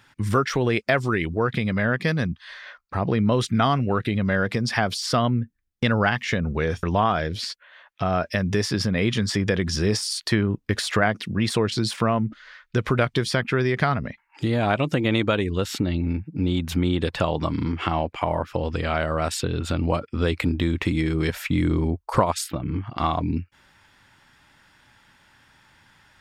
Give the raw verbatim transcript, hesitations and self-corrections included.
virtually every working American and probably most non-working Americans have some interaction with their lives. Uh, and this is an agency that exists to extract resources from the productive sector of the economy. Yeah, I don't think anybody listening needs me to tell them how powerful the I R S is and what they can do to you if you cross them. Um,